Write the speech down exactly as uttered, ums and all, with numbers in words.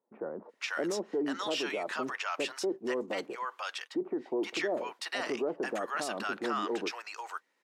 Insurance, Insurance, and they'll show you coverage options that fit your budget. Get your quote today at Progressive dot com to join the over